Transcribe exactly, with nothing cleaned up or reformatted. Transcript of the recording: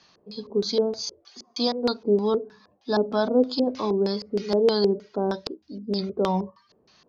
ejecución, siendo Tibor la parroquia o vecindario de Paddington.